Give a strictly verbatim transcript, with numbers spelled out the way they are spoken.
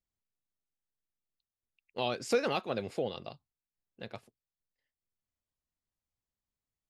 あ、それでもあくまでもよんなんだ。なんか、